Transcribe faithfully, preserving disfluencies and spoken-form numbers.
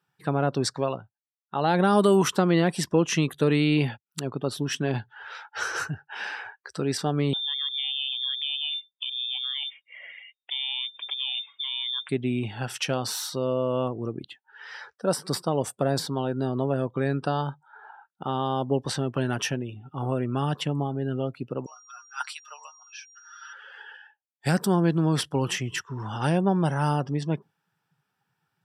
kamarátov je skvelé. Ale ak náhodou už tam je nejaký spoločník, ktorý, ako to slušné, ktorý s vami kedy včas uh, urobiť. Teraz sa to stalo v Prahe, som mal jedného nového klienta a bol po sebe úplne nadšený. A hovorí, Máťo, mám jeden veľký problém. Aký problém máš? Ja tu mám jednu moju spoločníčku a ja mám rád, my sme